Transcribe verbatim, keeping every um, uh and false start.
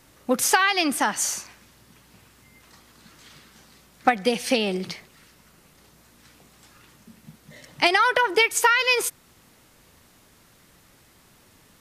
would silence us. But they failed. And out of that silence,